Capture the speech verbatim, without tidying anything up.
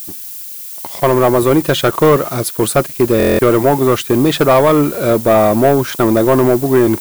خانم رمضانی تشکر از فرصتی که در اختیار ما گذاشتین. میشه اول با ما و شنوندگان ما بگوین